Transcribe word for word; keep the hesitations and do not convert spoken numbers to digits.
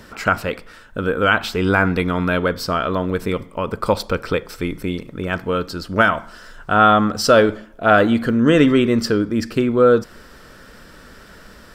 traffic that they're actually landing on their website, along with the or the cost per click for the, the, the AdWords as well. Um, so uh, you can really read into these keywords.